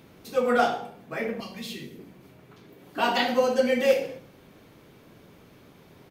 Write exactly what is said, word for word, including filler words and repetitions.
కూడా బయట పబ్లిష్ కాకనుకోవద్దంటే